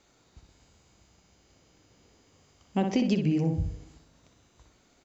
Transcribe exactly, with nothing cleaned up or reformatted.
а ты дебил